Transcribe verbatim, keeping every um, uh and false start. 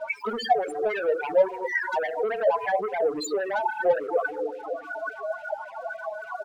cruza la escuela de Ramón a la altura de la calle La Venezuela por Igual.